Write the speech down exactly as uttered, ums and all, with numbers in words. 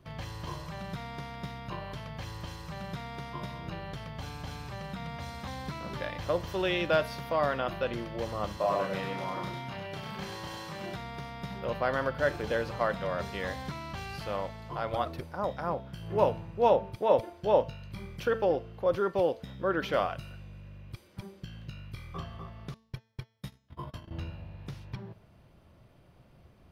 Okay, hopefully that's far enough that he will not bother me anymore. So if I remember correctly, there's a hard door up here. So I want to... Ow, ow! Whoa, whoa, whoa, whoa! Triple, quadruple, murder shot.